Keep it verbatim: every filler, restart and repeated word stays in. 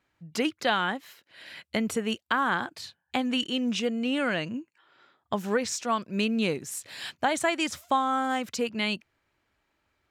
deep dive into the art and the engineering of restaurant menus. They say there's five techniques